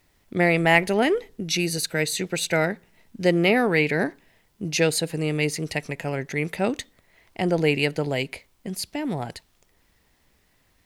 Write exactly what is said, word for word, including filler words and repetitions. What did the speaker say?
Mary Magdalene, Jesus Christ Superstar, the narrator, Joseph and the Amazing Technicolor Dreamcoat, and the Lady of the Lake in Spamalot.